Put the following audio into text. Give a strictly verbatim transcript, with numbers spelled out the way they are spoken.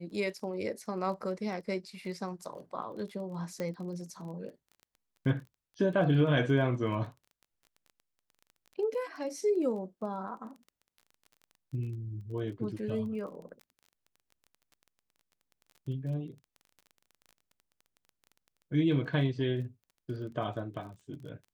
夜冲夜唱，然后隔天还可以继续上早八，我就觉得哇塞，他们是超人。现在大学生还这样子吗？应该还是有吧。嗯，我也不知道。我觉得有、欸，应该有。因为你有没有看一些就是大三大四的，